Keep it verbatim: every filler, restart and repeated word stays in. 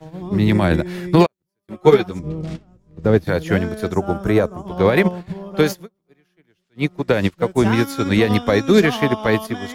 минимально. Ну ладно, ковидом давайте о чем-нибудь о другом приятном поговорим. То есть вы решили, что никуда, ни в какую медицину я не пойду, и решили пойти в